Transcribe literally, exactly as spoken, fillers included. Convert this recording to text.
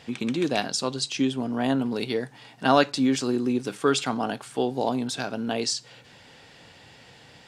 You can do that, so I'll just choose one randomly here. And I like to usually leave the first harmonic full volume so I have a nice